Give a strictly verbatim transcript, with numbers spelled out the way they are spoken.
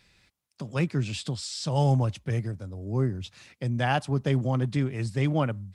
the Lakers are still so much bigger than the Warriors. And that's what they want to do, is they want to